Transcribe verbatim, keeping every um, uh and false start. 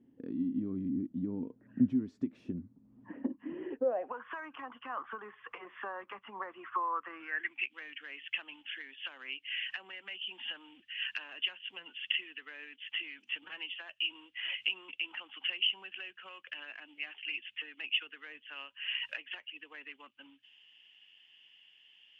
your your jurisdiction? Right. Well, Surrey County Council is is uh, getting ready for the Olympic road race coming through Surrey, and we're making some uh, adjustments to the roads to, to manage that in in, in consultation with LOCOG uh, and the athletes to make sure the roads are exactly the way they want them